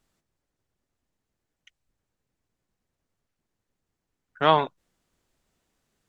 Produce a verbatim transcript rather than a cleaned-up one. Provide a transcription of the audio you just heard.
让